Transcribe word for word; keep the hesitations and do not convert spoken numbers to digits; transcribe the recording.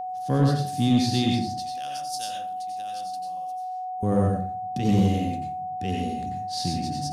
first few seasons, two thousand seven to two thousand twelve, were big, big seasons.